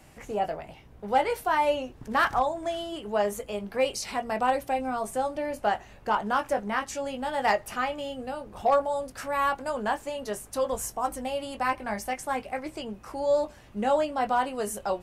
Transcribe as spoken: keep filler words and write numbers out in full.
the other way? What if I not only was in great, had my body firing on all cylinders, but got knocked up naturally, none of that timing, no hormones crap, no nothing, just total spontaneity back in our sex life, everything cool, knowing my body was a